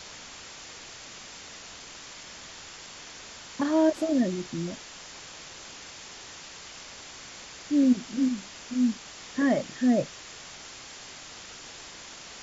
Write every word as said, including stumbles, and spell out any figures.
ああ、そうなんですね。うん、うん、うん。はい、はい。